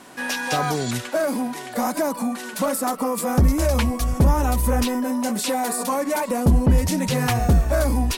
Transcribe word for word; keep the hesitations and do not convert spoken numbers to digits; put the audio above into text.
Kaboom. Ehu, kakaku, boys are confirming. Ehu, while I'm framing and I'm shares. Boy, yeah, them who made in the game. Ehu.